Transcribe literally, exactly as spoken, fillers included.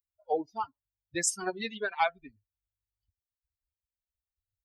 awthaan dee sanamyadii baan caabudayna